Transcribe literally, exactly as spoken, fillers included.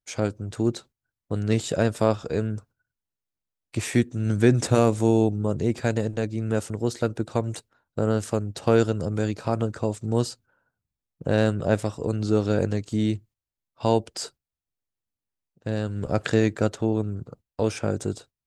schalten tut und nicht einfach im gefühlten Winter, wo man eh keine Energien mehr von Russland bekommt, sondern von teuren Amerikanern kaufen muss, ähm, einfach unsere Energiehaupt ähm, Aggregatoren ausschaltet.